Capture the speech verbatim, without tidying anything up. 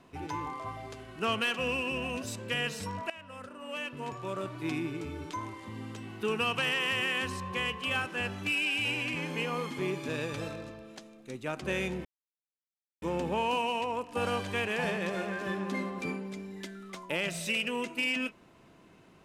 No me busques, te lo ruego por ti. Tú no ves que ya de ti me olvidé, que ya tengo otro querer. Es inútil